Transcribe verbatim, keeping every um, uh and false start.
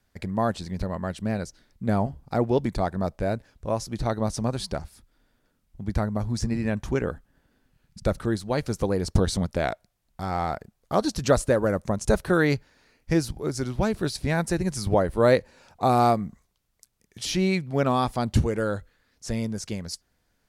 Like in March, he's going to talk about March Madness. No, I will be talking about that, but I'll also be talking about some other stuff. We'll be talking about who's an idiot on Twitter. Steph Curry's wife is the latest person with that. Uh, I'll just address that right up front. Steph Curry, his was it his wife or his fiance? I think it's his wife, right? Um, she went off on Twitter saying this game is